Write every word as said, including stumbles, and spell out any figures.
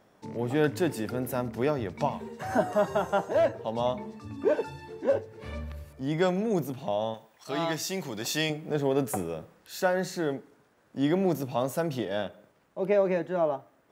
我觉得这几分咱不要也罢，好吗？一个木字旁和一个辛苦的辛，那是我的子。山是一个木字旁三撇。OK OK， 知道了。